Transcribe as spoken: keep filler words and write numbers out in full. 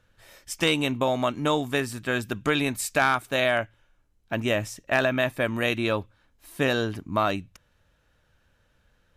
staying in Beaumont, no visitors, the brilliant staff there. And yes, L M F M radio filled my